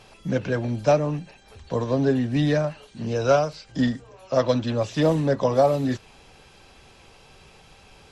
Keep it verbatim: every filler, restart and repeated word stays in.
Me preguntaron por dónde vivía, mi edad y a continuación me colgaron diciendo